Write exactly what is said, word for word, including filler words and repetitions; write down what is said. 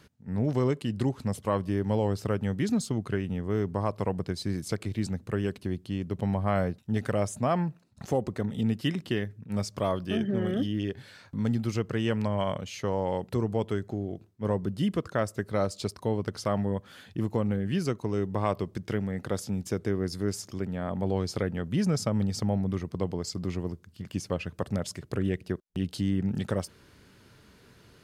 Ну, великий друг, насправді, малого і середнього бізнесу в Україні. Ви багато робите всі, всяких різних проєктів, які допомагають якраз нам, ФОПикам, і не тільки, насправді. Uh-huh. Ну, і мені дуже приємно, що ту роботу, яку робить Дій-подкаст, якраз частково так само і виконує Віза, коли багато підтримує якраз ініціативи з висвітлення малого і середнього бізнесу. Мені самому дуже подобалася дуже велика кількість ваших партнерських проєктів, які якраз